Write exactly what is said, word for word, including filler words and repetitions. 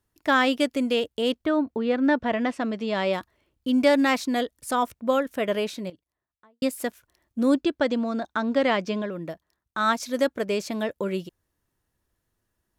ഈ കായികത്തിന്റെ ഏറ്റവും ഉയർന്ന ഭരണസമിതിയായ ഇന്റർനാഷണൽ സോഫ്റ്റ്ബോൾ ഫെഡറേഷനിൽ (ഐഎസ്എഫ്) നൂറ്റിപ്പതിമൂന്ന് അംഗരാജ്യങ്ങളുണ്ട്, ആശ്രിത പ്രദേശങ്ങൾ ഒഴികെ.